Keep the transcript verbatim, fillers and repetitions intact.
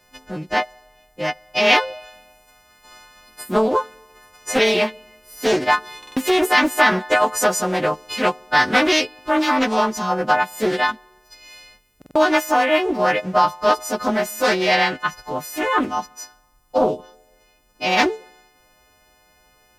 En, två, tre, fyra. Det finns en femte också som är då kroppen. Men vi, på den här nivån så har vi bara fyra. Och när föraren går bakåt så kommer följaren att gå framåt. Och en,